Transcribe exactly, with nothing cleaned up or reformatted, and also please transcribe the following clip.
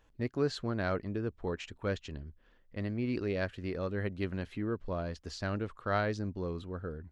Nicholas went out into the porch to question him, and immediately after the elder had given a few replies, the sound of cries and blows were heard.